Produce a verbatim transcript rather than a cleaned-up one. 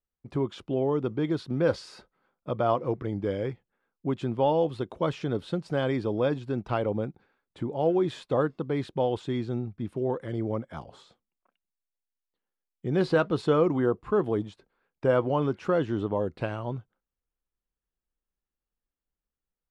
to explore the biggest myths about opening day, which involves the question of Cincinnati's alleged entitlement to always start the baseball season before anyone else. In this episode, we are privileged to have one of the treasures of our town,